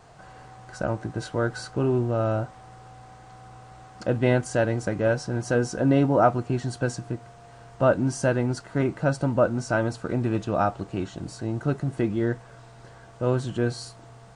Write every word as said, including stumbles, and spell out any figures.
because I don't think this works. Go to uh, advanced settings, I guess, and it says enable application specific button settings, create custom button assignments for individual applications. So you can click configure. Those are just